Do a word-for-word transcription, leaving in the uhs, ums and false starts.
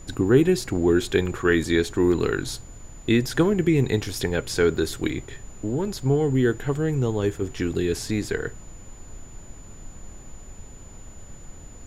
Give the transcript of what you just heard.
Greatest, worst, and craziest rulers. It's going to be an interesting episode this week. Once more, we are covering the life of Julius Caesar.